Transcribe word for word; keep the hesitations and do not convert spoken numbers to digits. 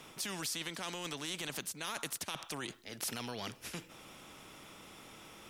two receiving combo in the league, and if it's not, it's top three. It's number one.